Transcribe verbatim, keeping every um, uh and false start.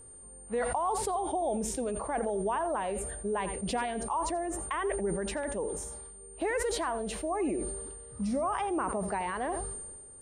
They're also homes to incredible wildlife like giant otters and river turtles. Here's a challenge for you. Draw a map of Guyana,